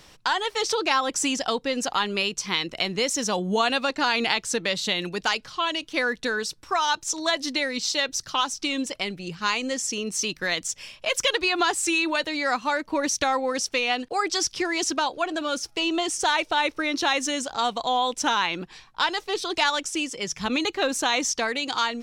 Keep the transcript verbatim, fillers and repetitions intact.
Unofficial Galaxies opens on May tenth, and this is a one-of-a-kind exhibition with iconic characters, props, legendary ships, costumes, and behind-the-scenes secrets. It's going to be a must-see whether you're a hardcore Star Wars fan or just curious about one of the most famous sci-fi franchises of all time. Unofficial Galaxies is coming to Kosai starting on